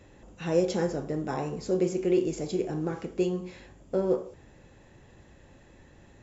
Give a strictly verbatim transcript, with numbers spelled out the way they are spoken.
higher chance of them buying so basically it's actually a marketing uh